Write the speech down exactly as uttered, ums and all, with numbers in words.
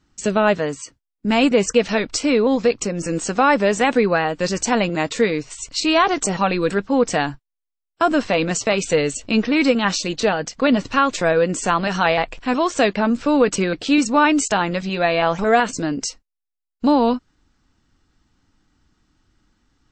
survivors. May this give hope to all victims and survivors everywhere that are telling their truths, she added to Hollywood Reporter. Other famous faces, including Ashley Judd, Gwyneth Paltrow and Salma Hayek, have also come forward to accuse Weinstein of U A L harassment. More